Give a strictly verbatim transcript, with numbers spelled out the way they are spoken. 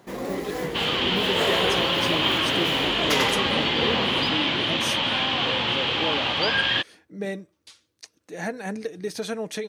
Men han, han lister sådan nogle ting